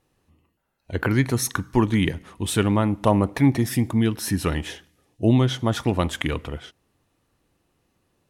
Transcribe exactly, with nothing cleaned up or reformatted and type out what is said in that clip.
Acredita-se que, por dia, o ser humano toma trinta e cinco mil decisões, umas mais relevantes que outras.